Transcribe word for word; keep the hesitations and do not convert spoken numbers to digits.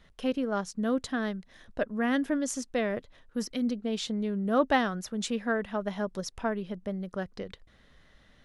Katy lost no time, but ran for Missus Barrett, whose indignation knew no bounds when she heard how the helpless party had been neglected.